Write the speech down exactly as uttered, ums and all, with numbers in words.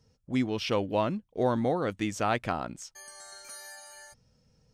We will show one or more of these icons.